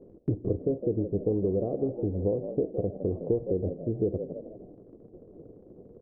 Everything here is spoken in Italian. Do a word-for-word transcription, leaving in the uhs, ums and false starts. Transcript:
Il processo di secondo grado si svolse presso la Corte d'Assise d'Appello.